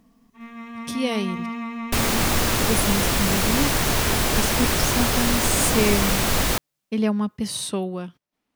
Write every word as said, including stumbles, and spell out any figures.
Que é ele? Você responderia? O Espírito Santo é um ser. Ele é uma pessoa.